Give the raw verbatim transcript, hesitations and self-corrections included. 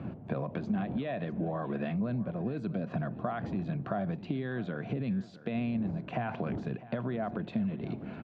Philip is not yet at war with England, but Elizabeth and her proxies and privateers are hitting Spain and the Catholics at every opportunity,